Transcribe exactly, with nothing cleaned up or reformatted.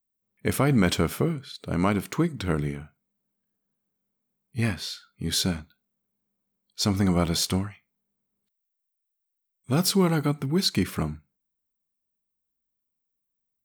If I'd met her first, I might have twigged earlier. Yes, you said. Something about a story. That's where I got the whiskey from.